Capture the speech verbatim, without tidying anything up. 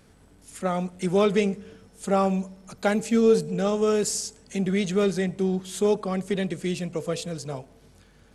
from evolving from confused, nervous individuals into so confident, efficient professionals now.